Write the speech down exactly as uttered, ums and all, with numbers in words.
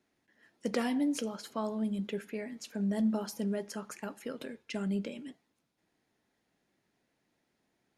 The Diamonds lost following interference from then Boston Red Sox outfielder Johnny Damon.